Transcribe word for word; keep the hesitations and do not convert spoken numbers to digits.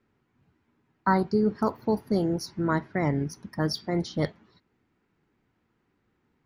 I do helpful things for my friends because friendship